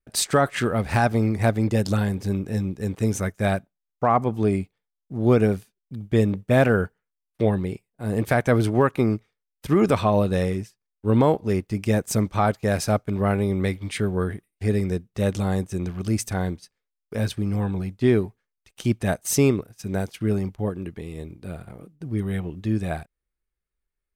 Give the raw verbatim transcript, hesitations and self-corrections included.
structure of having having deadlines and, and, and things like that probably would have been better for me. Uh, in fact, I was working through the holidays remotely to get some podcasts up and running and making sure we're hitting the deadlines and the release times as we normally do to keep that seamless. And that's really important to me. And uh, we were able to do that.